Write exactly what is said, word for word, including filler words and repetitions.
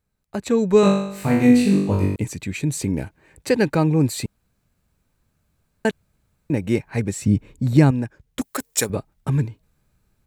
ꯑꯆꯧꯕ financial audit ꯏꯟꯁꯇꯤꯇ꯭ꯌꯨꯁꯟꯁꯤꯡꯅ ꯆꯠꯅ-ꯀꯥꯡꯂꯣꯟꯁꯤꯡ ꯍꯥꯏꯕꯁꯤ ꯌꯥꯝꯅ ꯇꯨꯀꯠꯆꯕ ꯑꯃꯅꯤ꯫